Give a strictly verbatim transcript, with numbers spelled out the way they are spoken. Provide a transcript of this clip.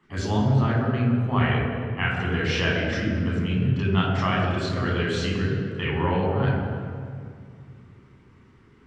As long as I remained quiet, after their shabby treatment of me, and did not try to discover their secret, they were all right.